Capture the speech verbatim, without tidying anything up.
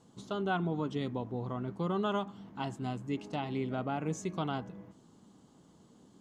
دوستان در مواجهه با بحران کرونا را از نزدیک تحلیل و بررسی کند.